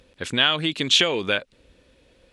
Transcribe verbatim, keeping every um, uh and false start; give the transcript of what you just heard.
If now he can show that